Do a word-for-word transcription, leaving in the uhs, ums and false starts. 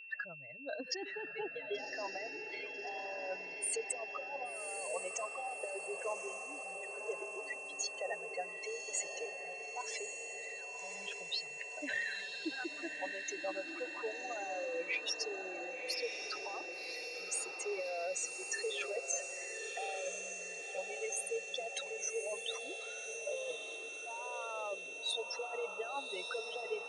Quand même. Il y a, il y a quand même. Euh, c'était encore, euh, on était encore en période de pandémie, donc du coup, il n'y avait aucune visite à la maternité et c'était parfait. Donc, je confirme. On était dans notre cocon, euh, juste, euh, juste tous trois. Donc, c'était, euh, c'était très chouette. Euh, on est resté quatre jours en tout. Euh, pas, son poids allait bien, mais comme j'allais